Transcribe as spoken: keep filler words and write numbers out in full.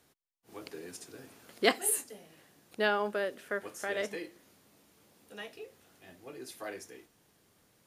What day is today? Yes. Wednesday. No, but for What's Friday. What's today's date? The nineteenth. And what is Friday's date?